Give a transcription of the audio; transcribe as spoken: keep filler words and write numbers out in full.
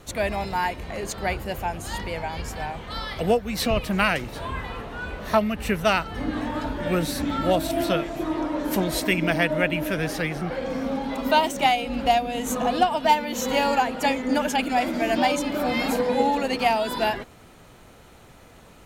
What's going on, like, it was great for the fans to be around as well. What we saw tonight, how much of that was Wasps at full steam ahead, ready for this season? First game, there was a lot of errors still, like don't not taken away from an amazing performance from all of the girls, but